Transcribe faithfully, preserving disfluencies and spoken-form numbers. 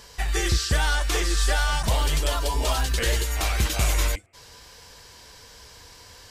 Disha, Disha, morning number one,